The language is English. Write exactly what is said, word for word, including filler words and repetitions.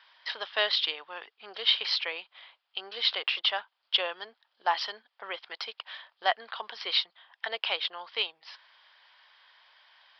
for the first year were English history, English literature, German, Latin, arithmetic, Latin composition, and occasional themes.